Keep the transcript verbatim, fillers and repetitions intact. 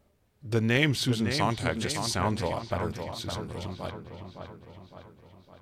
The name Susan the name Sontag just Susan sounds a lot better than Susan Rosenblatt.